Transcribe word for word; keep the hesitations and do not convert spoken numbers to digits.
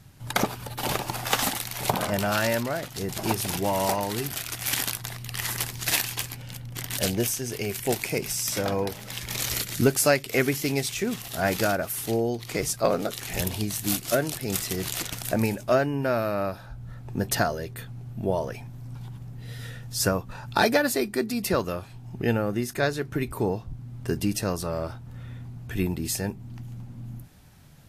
And I am right. It is Wally. And this is a full case. So looks like everything is true. I got a full case. Oh, look. And he's the unpainted, I mean, un uh, metallic Wally. So I gotta say, good detail though. You know, these guys are pretty cool. The details are pretty decent.